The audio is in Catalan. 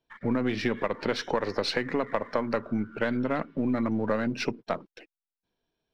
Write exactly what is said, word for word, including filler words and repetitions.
Una visió per tres quarts de segle per tal de comprendre un enamorament sobtat.